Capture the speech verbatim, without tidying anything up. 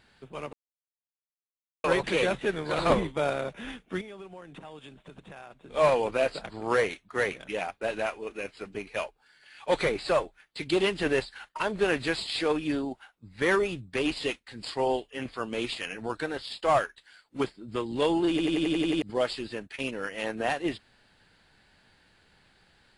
with one of our great okay. suggestion, and oh. we've uh, bringing a little more intelligence to the tab. To oh, well, that's exactly. great, great. Yeah, yeah that that that's a big help. Okay, so to get into this, I'm going to just show you very basic control information, and we're going to start with the lowly brushes in Painter, and that is